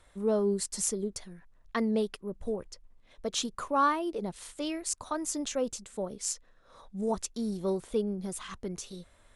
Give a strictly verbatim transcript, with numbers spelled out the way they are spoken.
rose to salute her and make report, but she cried in a fierce, concentrated voice, "What evil thing has happened here?